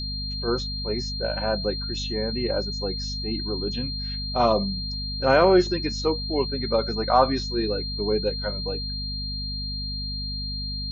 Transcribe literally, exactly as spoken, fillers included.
first place that had like Christianity as its like state religion. Um, and I always think it's so cool to think about because like obviously like the way that kind of like